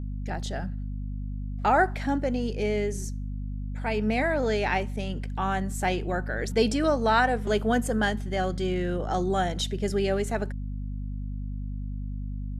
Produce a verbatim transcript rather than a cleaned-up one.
Gotcha. Our company is primarily, I think, on-site workers. They do a lot of, like once a month, they'll do a lunch because we always have a